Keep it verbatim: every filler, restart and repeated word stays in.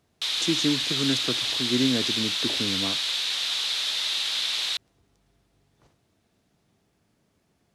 Чи зэмгтэй хүнээс тодорхой гэрийн ажил мэддэг хүн юм аа.